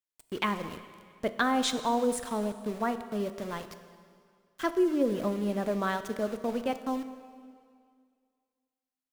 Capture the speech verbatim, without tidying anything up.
the avenue, but I shall always call it the White Way of Delight. Have we really only another mile to go before we get home?